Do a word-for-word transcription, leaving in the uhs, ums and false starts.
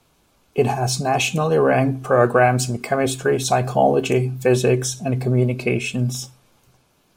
It has nationally ranked programs in chemistry, psychology, physics, and communications.